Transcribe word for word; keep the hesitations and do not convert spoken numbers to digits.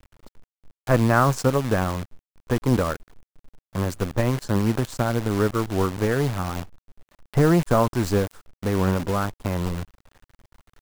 had now settled down thick and dark, and as the banks on either side of the river were very high, Harry felt as if they were in a black canyon.